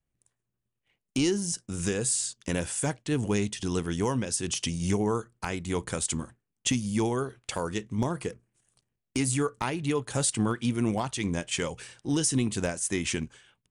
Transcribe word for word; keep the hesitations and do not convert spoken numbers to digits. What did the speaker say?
Is this an effective way to deliver your message to your ideal customer, to your target market? Is your ideal customer even watching that show, listening to that station,